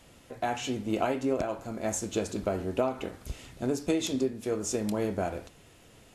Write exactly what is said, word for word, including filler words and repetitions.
actually the ideal outcome as suggested by your doctor. Now, this patient didn't feel the same way about it.